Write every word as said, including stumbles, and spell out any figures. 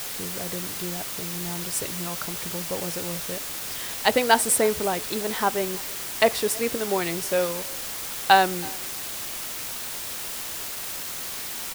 because I didn't do that thing. Now I'm just sitting here all comfortable, but was it worth it? I think that's the same for like even having extra sleep in the morning. So um